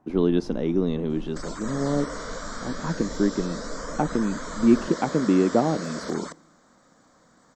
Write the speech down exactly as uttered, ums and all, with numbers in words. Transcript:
was really just an alien who was just like, you know what? I, I can freaking, I can be, a, I can be a god in this world.